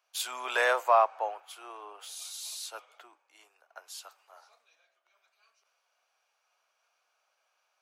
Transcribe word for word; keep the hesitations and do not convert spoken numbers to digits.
Zu le vapong cu satu in an sak hna.